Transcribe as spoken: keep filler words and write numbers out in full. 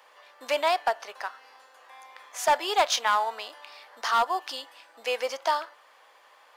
विनय पत्रिका। सभी रचनाओं में भावों की विविधता